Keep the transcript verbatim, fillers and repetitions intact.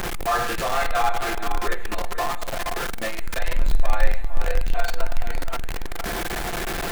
Our design doctor, the original prospector, made famous by the chestnut tree.